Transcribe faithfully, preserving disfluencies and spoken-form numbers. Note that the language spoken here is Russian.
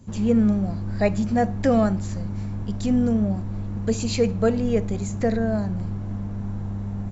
вино, ходить на танцы и кино, и посещать балеты, рестораны.